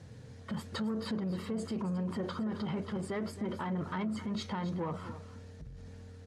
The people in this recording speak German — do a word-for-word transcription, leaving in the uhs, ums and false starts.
Das Tor zu den Befestigungen zertrümmerte Hector selbst mit einem einzigen Steinwurf.